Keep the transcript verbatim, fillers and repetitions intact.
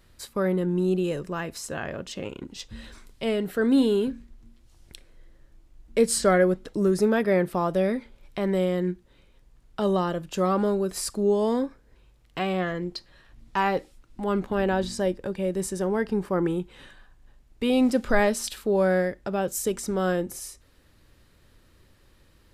for an immediate lifestyle change. And for me, it started with losing my grandfather, and then a lot of drama with school. And at one point I was just like, okay, this isn't working for me. Being depressed for about six months